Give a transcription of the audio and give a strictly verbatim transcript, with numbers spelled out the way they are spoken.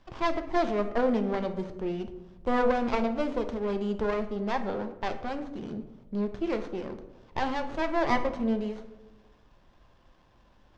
I've had the pleasure of owning one of this breed, though when on a visit to Lady Dorothy Neville at Dunstein, near Petersfield, I had several opportunities